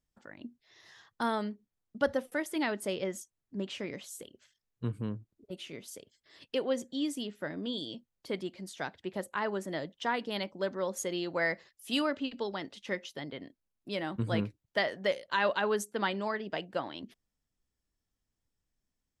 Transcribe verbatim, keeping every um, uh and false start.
suffering. Um, but the first thing I would say is make sure you're safe. Mm-hmm. Make sure you're safe. It was easy for me to deconstruct because I was in a gigantic liberal city where fewer people went to church than didn't, you know, mm-hmm. like that, that I, I was the minority by going.